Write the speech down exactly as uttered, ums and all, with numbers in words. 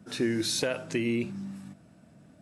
to set the